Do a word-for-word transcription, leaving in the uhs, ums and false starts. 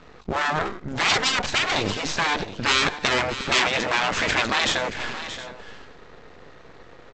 were very upsetting. He said that, and maybe using my own free translation,